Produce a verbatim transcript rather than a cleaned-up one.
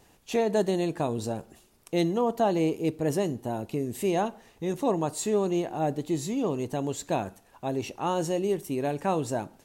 ċeda din il-kawża. In-nota li ippreżenta kien fiha informazzjoni għad deċiżjoni ta' Muscat għaliex għażel jirtira l-kawża.